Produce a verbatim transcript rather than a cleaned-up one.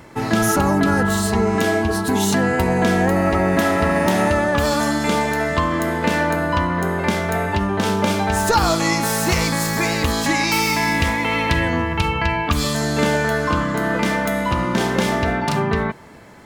So much things to share. thirty-six fifteen